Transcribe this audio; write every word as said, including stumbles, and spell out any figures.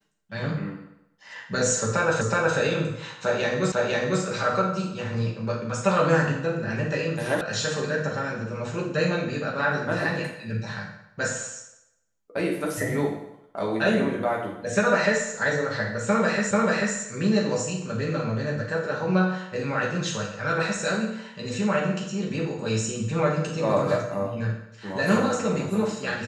فاهم؟ مم. بس فبتاع ده فبتاع ده فايه فيعني بص يعني بص الحركات دي يعني ب- بستغرب منها جدا، لان انت ايه امتحان الشفوي ده، انت فعلا انت المفروض دايما بيبقى بعد الامتحان يا منهج. قبل الامتحان بس. اي في نفس فاهم؟ اليوم او اليوم اللي ايوه. بعده. بس انا بحس عايز اقول لك حاجه، بس انا بحس انا بحس مين الوسيط ما بيننا وما بين الدكاتره؟ هم المعيدين شويه. انا بحس قوي ان في معيدين كتير بيبقوا كويسين، في معيدين كتير اه بيكونوا لا حاسين اه. بينا، ما هو لان هم فعلا اصلا انا بيكونوا في فاهمك يعني اه.